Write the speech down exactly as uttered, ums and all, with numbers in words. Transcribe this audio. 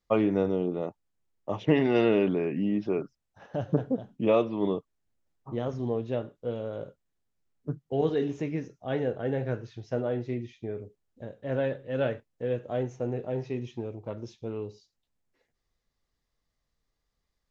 Aynen öyle. Aynen öyle. İyi söz. Yaz bunu. Yaz bunu hocam. Ee, Oğuz elli sekiz. Aynen, aynen kardeşim. Sen aynı şeyi düşünüyorum. Ee, Eray, Eray. Evet, aynı sen de- aynı şeyi düşünüyorum kardeşim. Helal olsun.